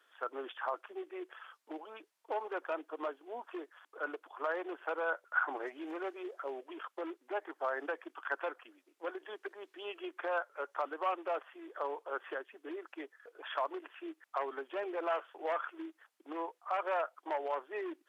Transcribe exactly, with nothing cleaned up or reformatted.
سرنوشت حاکم دي وغي هم د کان په مجموع کې له پخلاینو سره همغږي نه لري او وغي خپل ګټې په آینده کې په خطر کې وي. ولې دوی په دې پیږي چې طالبان داسې او سیاسي بهیر کې شامل شي او له جنګ لاس واخلي، نو هغه مواضع